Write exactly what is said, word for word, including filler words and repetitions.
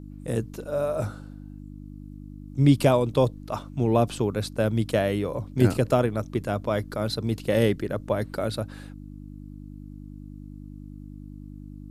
että äh, mikä on totta mun lapsuudesta ja mikä ei ole. Mitkä ja. tarinat pitää paikkaansa, mitkä ei pidä paikkaansa.